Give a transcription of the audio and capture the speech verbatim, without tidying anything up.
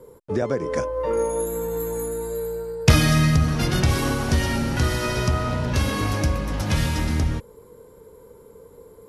de América.